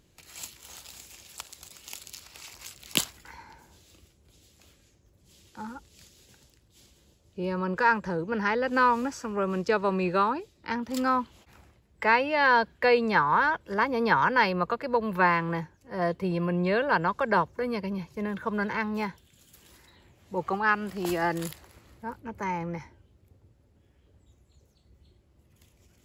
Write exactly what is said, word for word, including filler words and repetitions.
Đó. Thì mình có ăn thử, mình hái lá non đó, xong rồi mình cho vào mì gói, ăn thấy ngon. Cái cây nhỏ, lá nhỏ nhỏ này mà có cái bông vàng nè, thì mình nhớ là nó có độc đó nha cả nhà, cho nên không nên ăn nha. Bồ công anh thì đó, nó tàn nè.